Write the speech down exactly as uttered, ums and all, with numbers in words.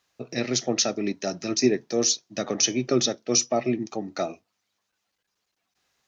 És responsabilitat dels directors d'aconseguir que els actors parlin com cal.